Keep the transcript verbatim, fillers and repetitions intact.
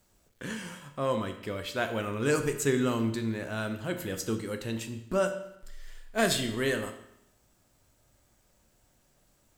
Oh my gosh, that went on a little bit too long, didn't it? Um, hopefully I'll still get your attention, but as you realise...